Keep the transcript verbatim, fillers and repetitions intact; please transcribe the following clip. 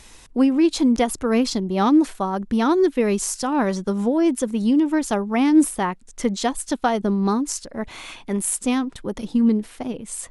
We reach in desperation beyond the fog, beyond the very stars. The voids of the universe are ransacked to justify the monster and stamped with a human face.